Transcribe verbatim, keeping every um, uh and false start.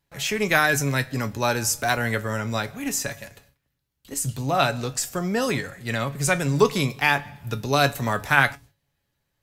shooting guys and like, you know, blood is spattering everywhere. And I'm like, wait a second. This blood looks familiar, you know, because I've been looking at the blood from our pack